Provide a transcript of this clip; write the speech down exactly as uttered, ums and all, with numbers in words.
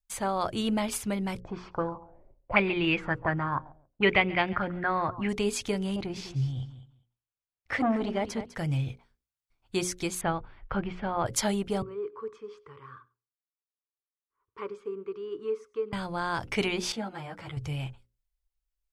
서 이 말씀을 마치시고 갈릴리에서 떠나 요단강 건너 유대지경에 이르시니 큰 무리가 좇거늘 예수께서 거기서 저희 병을 고치시더라. 바리새인들이 예수께 나와 그를 시험하여 가로되